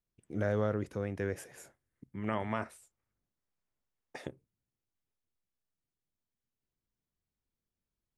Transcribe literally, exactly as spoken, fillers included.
La debo haber visto veinte veces. No, más.